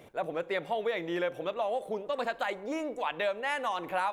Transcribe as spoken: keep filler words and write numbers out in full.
แล้วผมจะเตรียมห้องไว้อย่างดีเลยผมรับรองว่าคุณต้องประทับใจยิ่งกว่าเดิมแน่นอนครับ